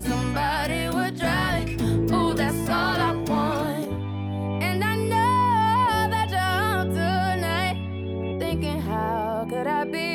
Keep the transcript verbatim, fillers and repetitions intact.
somebody would drive. Ooh, that's all I want. And I know that you're up tonight, thinking how could I be